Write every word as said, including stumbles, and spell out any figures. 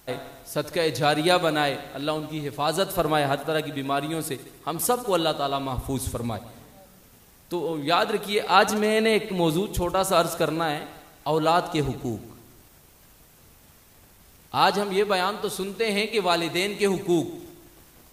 सदका जारिया बनाए, अल्लाह उनकी हिफाजत फरमाए हर तरह की बीमारियों से, हम सब को अल्लाह ताला महफूज फरमाए। तो याद रखिए, आज मैंने एक मौजू छोटा सा अर्ज करना है, औलाद के हुकूक। आज हम ये बयान तो सुनते हैं कि वालिदैन के हुकूक,